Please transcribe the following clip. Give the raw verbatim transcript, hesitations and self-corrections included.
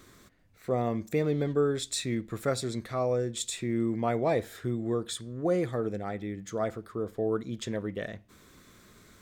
From family members to professors in college to my wife, who works way harder than I do to drive her career forward each and every day.